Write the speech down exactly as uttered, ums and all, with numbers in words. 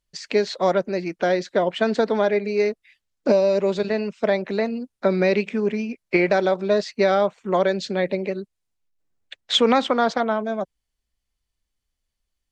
किस औरत ने जीता है? इसके ऑप्शन है तुम्हारे लिए रोजलिन फ्रैंकलिन, मैरी क्यूरी, एडा लवलेस या फ्लोरेंस नाइटिंगेल। सुना सुना सा नाम है मतलब।